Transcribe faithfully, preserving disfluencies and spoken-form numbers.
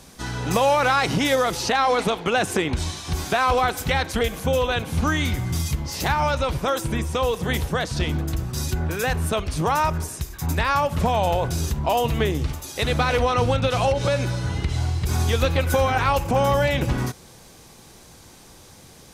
Lord, I hear of showers of blessing. Thou art scattering full and free. Showers of thirsty souls refreshing. Let some drops now fall on me. Anybody want a window to open? You're looking for an outpouring?